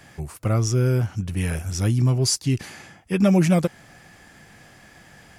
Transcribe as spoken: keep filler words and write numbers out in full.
V Praze dvě zajímavosti. Jedna možná tak...